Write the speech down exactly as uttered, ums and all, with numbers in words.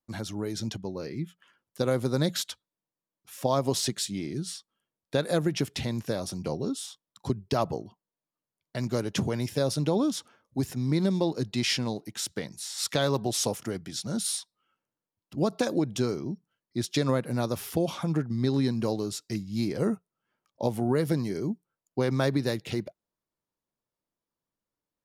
has reason to believe that over the next five or six years, that average of ten thousand dollars could double and go to twenty thousand dollars with minimal additional expense. Scalable software business. What that would do is generate another four hundred million dollars a year of revenue where maybe they'd keep